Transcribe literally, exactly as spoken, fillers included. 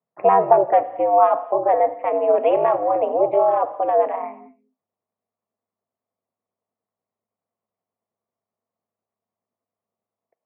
Class bunk करती हूँ, आपको गलत फहमी हो रही है, मैं वो नहीं हूँ जो आपको लग रहा है।